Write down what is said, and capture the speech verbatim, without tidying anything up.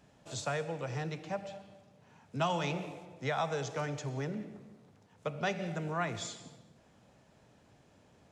disabled or handicapped, knowing the other is going to win, but making them race.